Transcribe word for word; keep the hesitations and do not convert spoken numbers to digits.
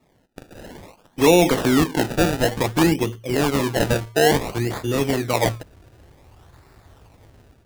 Joogas mitmed põhjad ja pingid leevendavad poolt, mis leevendavad